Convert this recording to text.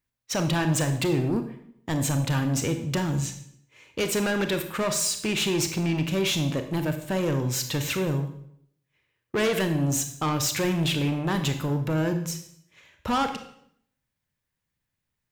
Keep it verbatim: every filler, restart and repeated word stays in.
Sometimes I do, and sometimes it does. It's a moment of cross-species communication that never fails to thrill. Ravens are strangely magical birds. Part